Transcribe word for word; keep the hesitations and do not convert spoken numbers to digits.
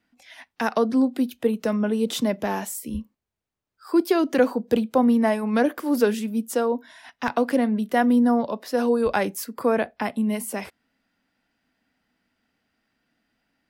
a odlúpiť pritom mliečne pásy. Chuťou trochu pripomínajú mrkvu so živicou a okrem vitamínov obsahujú aj cukor a iné sacharidy.